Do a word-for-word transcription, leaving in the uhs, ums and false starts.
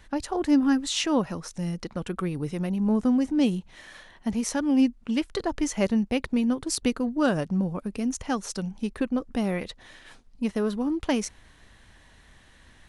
I told him I was sure Halsnare did not agree with him any more than with me, and he suddenly lifted up his head and begged me not to speak a word more against Helston. He could not bear it. If there was one place...